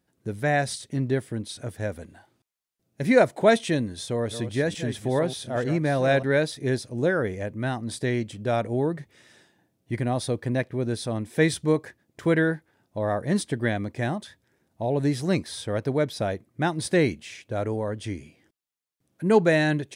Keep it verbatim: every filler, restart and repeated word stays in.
The vast indifference of heaven. If you have questions or suggestions for us, our email address is larry at mountain stage dot org. You can also connect with us on Facebook, Twitter, or our Instagram account. All of these links are at the website mountain stage dot org. No band